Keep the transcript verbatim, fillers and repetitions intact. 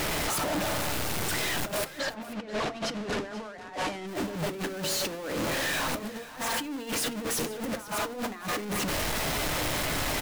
gospel. But first, I want to get acquainted with where we're at in the bigger story. Over the last few weeks, we've explored the Gospel of Matthew through